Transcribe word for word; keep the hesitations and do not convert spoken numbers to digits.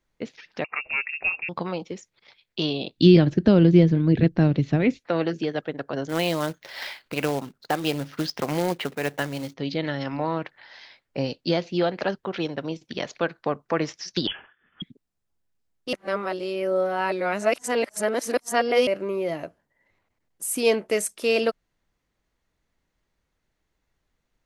estricta, como dices. Eh, y digamos que todos los días son muy retadores, ¿sabes? Todos los días aprendo cosas nuevas, pero también me frustro mucho, pero también estoy llena de amor. Eh, y así van transcurriendo mis días por, por, por estos días. Y tan válido, lo vas a a nuestra la eternidad. ¿Sientes que lo